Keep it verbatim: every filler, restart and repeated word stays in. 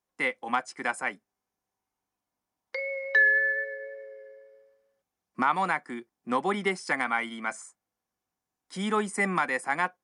ってお待ちください。まもなく上り列車が参ります。黄色い線まで下がって